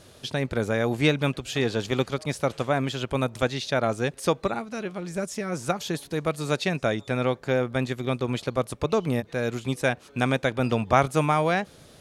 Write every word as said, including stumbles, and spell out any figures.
impreza, ja uwielbiam tu przyjeżdżać, wielokrotnie startowałem, myślę, że ponad dwadzieścia razy. Co prawda rywalizacja zawsze jest tutaj bardzo zacięta i ten rok będzie wyglądał, myślę, bardzo podobnie. Te różnice na metach będą bardzo małe.